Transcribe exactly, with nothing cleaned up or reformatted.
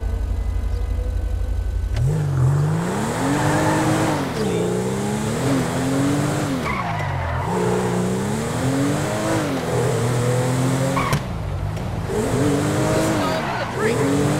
This is all in the drink.